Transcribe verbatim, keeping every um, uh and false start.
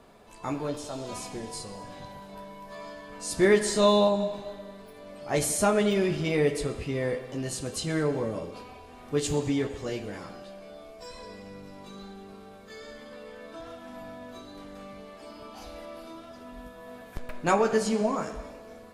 I'm going to summon the Spirit Soul. Spirit Soul, I summon you here to appear in this material world, which will be your playground. Now what does he want?